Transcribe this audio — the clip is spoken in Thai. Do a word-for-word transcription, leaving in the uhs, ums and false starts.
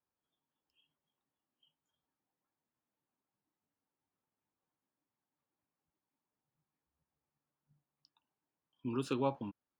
ผมรู้สึกว่าผม